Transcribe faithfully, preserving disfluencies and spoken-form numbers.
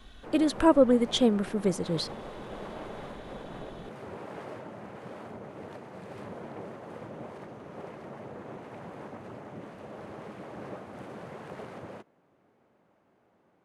It is probably the chamber for visitors.